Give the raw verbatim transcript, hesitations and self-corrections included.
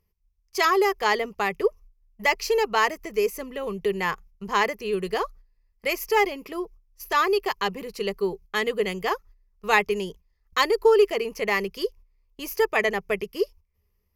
చాలా కాలం పాటు దక్షిణ భారతదేశంలో ఉంటున్న భారతీయుడుగా, రెస్టారెంట్లు స్థానిక అభిరుచులకు అనుగుణంగా వాటిని అనుకూలీకరించడానికి ఇష్టపడనప్పటికీ,